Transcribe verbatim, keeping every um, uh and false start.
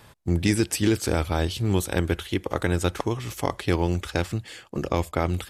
Um diese Ziele zu erreichen, muss ein Betrieb organisatorische Vorkehrungen treffen und Aufgaben